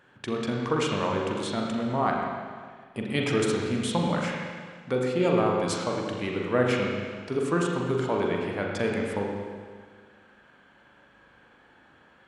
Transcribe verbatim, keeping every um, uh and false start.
to attend personally to the Sanctum Mine, in interest in him so much that he allowed this hobby to give a direction to the first complete holiday he had taken for